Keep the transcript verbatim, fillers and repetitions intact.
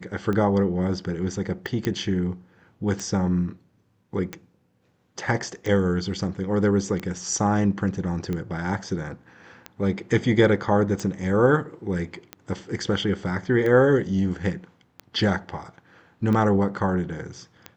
I forgot what it was, but it was like a Pikachu with some like text errors or something, or there was like a sign printed onto it by accident. Like if you get a card that's an error, like a, especially a factory error, you've hit jackpot, no matter what card it is.